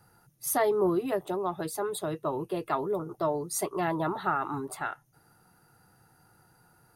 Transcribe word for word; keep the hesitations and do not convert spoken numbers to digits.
細妹約左我去深水埗嘅九龍道食晏飲下午茶